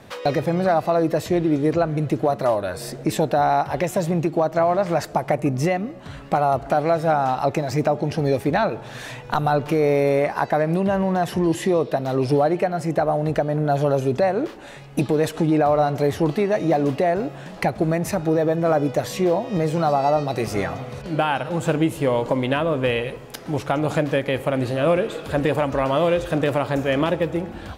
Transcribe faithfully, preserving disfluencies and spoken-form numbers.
El que fem és agafar l'habitació i dividir-la en vint-i-quatre hores. I sota aquestes vint-i-quatre hores les paquetitzem per adaptar-les al que necessita el consumidor final. Amb el que acabem donant una solució tant a l'usuari que necessitava únicament unes hores d'hotel i poder escollir l'hora d'entrada i sortida, i a l'hotel que comença a poder vendre l'habitació més d'una vegada al mateix dia. Dar un servicio combinado de buscando gente que fueran diseñadores, gente que fueran programadores, gente que fuera gente de marketing,